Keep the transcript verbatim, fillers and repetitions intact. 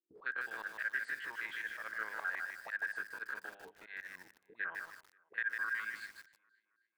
applicable in every situation of your life, and it's applicable in, you know, every